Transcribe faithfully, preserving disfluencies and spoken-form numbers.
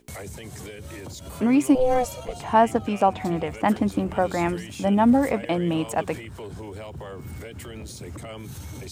I think that it's in recent years, because of these alternative sentencing programs, the number of inmates at the